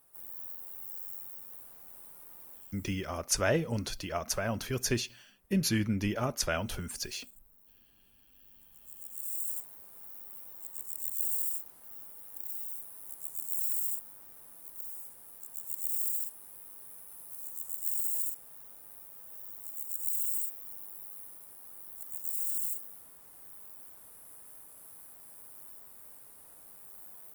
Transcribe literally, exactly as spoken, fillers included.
Die A zwei und die A zweiundvierzig, im Süden die A zweiundfünfzig.